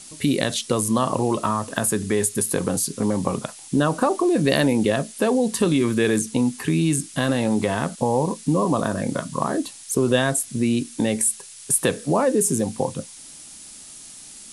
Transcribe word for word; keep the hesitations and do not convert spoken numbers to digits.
pH does not rule out acid-base disturbance. Remember that. Now calculate the anion gap. That will tell you if there is increased anion gap or normal anion gap, right? So that's the next step. Why this is important?